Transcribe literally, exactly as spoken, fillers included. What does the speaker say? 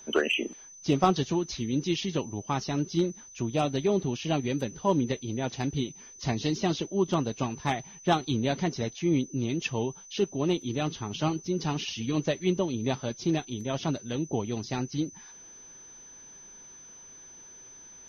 遵循。检方指出，起云剂是一种乳化香精，主要的用途是让原本透明的饮料产品产生像是雾状的状态，让饮料看起来均匀粘稠，是国内饮料厂商经常使用在运动饮料和清凉饮料上的冷果用香精。